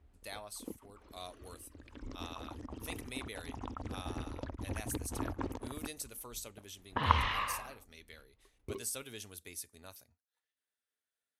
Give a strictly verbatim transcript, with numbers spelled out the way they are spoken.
Dallas, Fort uh, Worth, uh, think Mayberry, uh, and that's this town. We moved into the first subdivision being built outside of Mayberry, but this subdivision was basically nothing.